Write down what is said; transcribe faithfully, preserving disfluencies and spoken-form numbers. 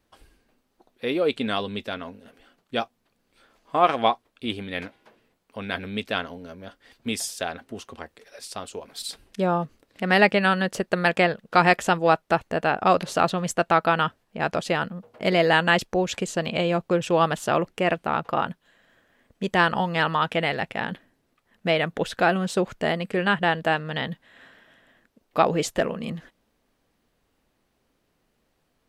Ei ole ikinä ollut mitään ongelmia. Ja harva ihminen on nähnyt mitään ongelmia missään puskupräkkilässään Suomessa. Joo. Ja meilläkin on nyt sitten melkein kahdeksan vuotta tätä autossa asumista takana. Ja tosiaan elellään näissä puskissa, niin ei ole kyllä Suomessa ollut kertaakaan mitään ongelmaa kenelläkään meidän puskailun suhteen. Niin kyllä nähdään tämmöinen kauhistelu, niin